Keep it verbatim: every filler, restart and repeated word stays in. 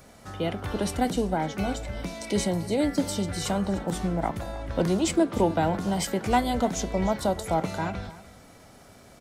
który stracił ważność w tysiąc dziewięćset sześćdziesiątym ósmym roku. Podjęliśmy próbę naświetlania go przy pomocy otworka